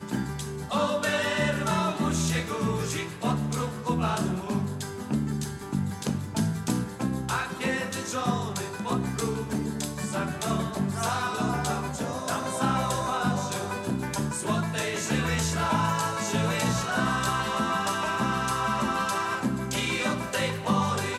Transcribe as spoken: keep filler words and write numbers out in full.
Oberwał mu się guzik, pod próg upadł mu. A kiedy żony pod próg zaglądał, tam zauważył złotej żyły ślad, żyły ślad. I od tej pory